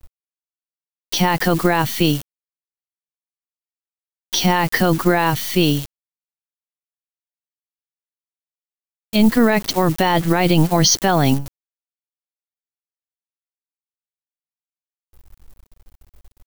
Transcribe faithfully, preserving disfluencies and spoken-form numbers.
Cacography. Cacography. Incorrect or bad writing or spelling.